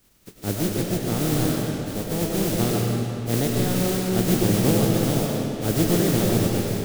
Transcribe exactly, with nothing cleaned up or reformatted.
আজি এটা কাম নাই বতৰটো ভাল এনেকৈ আৰু আজি বন্ধ আছে ন আজি গ'লেই ভাল হ'ব